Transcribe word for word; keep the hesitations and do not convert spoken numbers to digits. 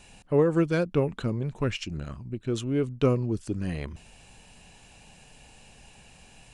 However, that don't come in question now, because we have done with the name.